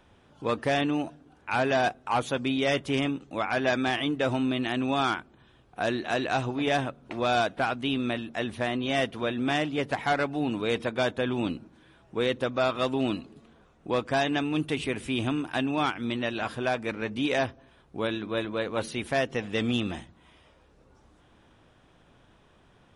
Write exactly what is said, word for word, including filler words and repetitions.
وكانوا على عصبياتهم وعلى ما عندهم من أنواع الأهوية وتعظيم الفانيات والمال يتحاربون ويتقاتلون ويتباغضون، وكان منتشر فيهم أنواع من الأخلاق الرديئة والصفات الذميمة.